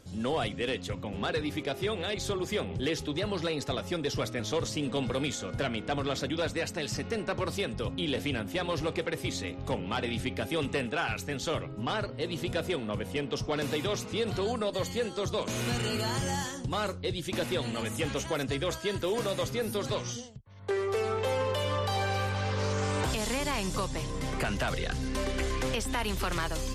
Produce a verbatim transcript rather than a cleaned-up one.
No hay derecho, con Mar Edificación hay solución. Le estudiamos la instalación de su ascensor sin compromiso, tramitamos las ayudas de hasta el setenta por ciento y le financiamos lo que precise. Con Mar Edificación tendrá ascensor. Mar Edificación nueve cuatro dos, uno cero uno, dos cero dos. Mar Edificación nueve cuatro dos, uno cero uno, dos cero dos. Herrera en COPE. Cantabria. Estar informado.